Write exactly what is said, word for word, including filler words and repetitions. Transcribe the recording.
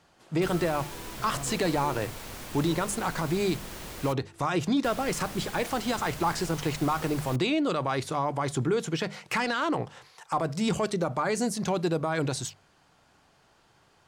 Während der achtziger Jahre, wo die ganzen A K W-Leute, war ich nie dabei. Es hat mich einfach nicht erreicht. Lag es jetzt am schlechten Marketing von denen oder war ich so, war ich so blöd zu beschäftigen? Keine Ahnung. Aber die heute dabei sind, sind heute dabei und das ist